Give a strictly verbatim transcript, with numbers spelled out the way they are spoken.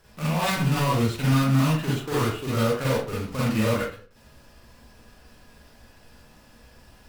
An ardent novice cannot mount his horse without help and plenty of it.